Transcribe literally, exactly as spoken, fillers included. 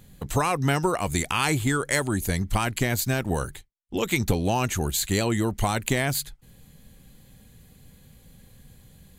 a proud member of the I Hear Everything Podcast Network. Looking to launch or scale your podcast?